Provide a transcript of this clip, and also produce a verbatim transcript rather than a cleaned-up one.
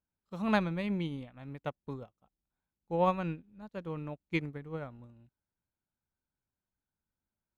คือข้างในมันไม่มีอ่ะมันมีแต่เปลือกอ่ะกูว่ามันน่าจะโดนนกกินไปด้วยอ่ะมึง